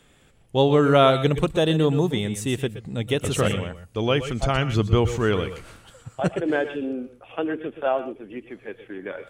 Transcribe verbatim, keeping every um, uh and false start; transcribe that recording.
Well, we're uh, going to put that into a movie and see if it uh, gets That's us right. anywhere. The Life and Times of Bill Freilich. I can imagine hundreds of thousands of YouTube hits for you guys.